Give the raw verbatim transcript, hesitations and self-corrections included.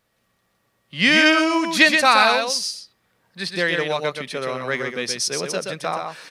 You Gentiles. Just dare you to walk up to each other on a regular basis. Say, what's up, Gentile?